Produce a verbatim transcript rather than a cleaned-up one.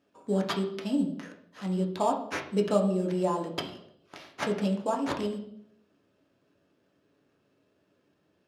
What you think and your thoughts become your reality. So think wisely.